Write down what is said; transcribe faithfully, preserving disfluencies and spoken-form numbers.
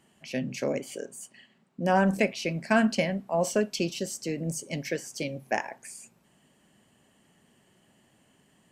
choices. Nonfiction content also teaches students interesting facts.